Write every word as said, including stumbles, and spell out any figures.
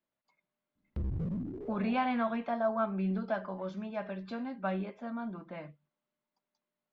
Urriaren hogeita lauan bildutako bost mila pertsonek baietza eman dute.